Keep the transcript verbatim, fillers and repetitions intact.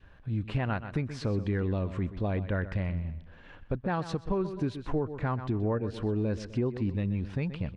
You cannot think so, dear love, replied D'Artagnan. But now suppose this poor Count de Wardes were less guilty than you think him.